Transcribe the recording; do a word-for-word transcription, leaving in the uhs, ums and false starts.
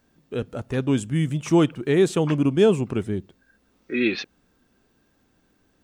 até dois mil e vinte e oito. Esse é o número mesmo, prefeito? Isso.